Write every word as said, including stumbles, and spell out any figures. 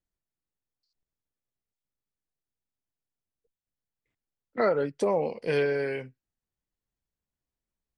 Cara, então, é,